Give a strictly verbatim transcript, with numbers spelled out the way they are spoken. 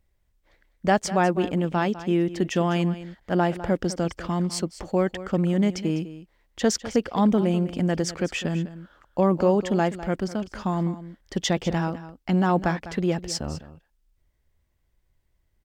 That's why we invite you to join the life purpose dot com support community. Just click on the link in the description or go to life purpose dot com to check it out. And now back to the episode.